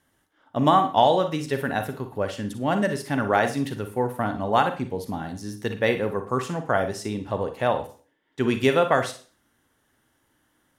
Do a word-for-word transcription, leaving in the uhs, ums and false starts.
Among all of these different ethical questions, one that is kind of rising to the forefront in a lot of people's minds is the debate over personal privacy and public health. Do we give up our